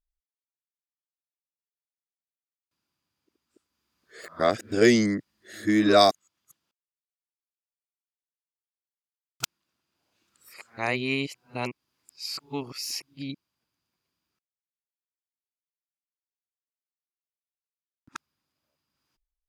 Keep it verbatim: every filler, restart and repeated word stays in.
Catherine fut là. Gaëtan Skourski.